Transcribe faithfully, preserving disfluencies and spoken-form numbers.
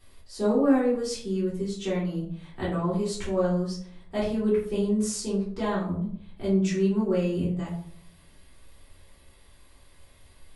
So weary was he with his journey and all his toils that he would fain sink down and dream away in that